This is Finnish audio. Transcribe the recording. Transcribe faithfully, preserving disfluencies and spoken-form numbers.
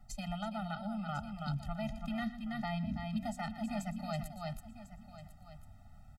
siellä lavalla olla introverttina, tai mitä sä, mitä sä koet?